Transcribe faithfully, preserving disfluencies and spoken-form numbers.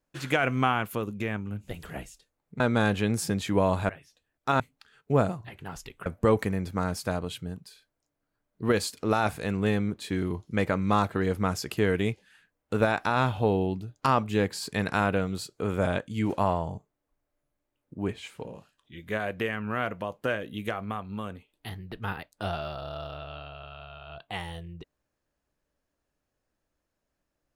What you got in mind for the gambling? Thank Christ. I imagine since you all have, I, well, agnostic, have broken into my establishment, risked life and limb to make a mockery of my security, that I hold objects and items that you all wish for. You're goddamn right about that. You got my money. And my, uh, and...